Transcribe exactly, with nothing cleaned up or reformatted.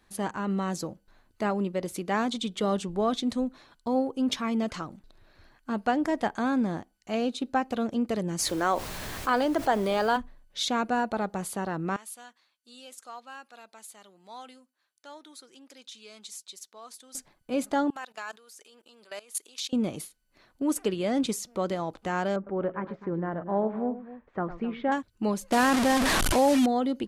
a Amazon, da Universidade de George Washington ou em Chinatown. A banca da Ana é de padrão internacional, além da panela, chapa para passar a massa e escova para passar o molho. Todos os ingredientes dispostos estão marcados em inglês e chinês. Os clientes podem optar por adicionar ovo, salsicha, mostarda ou molho picante.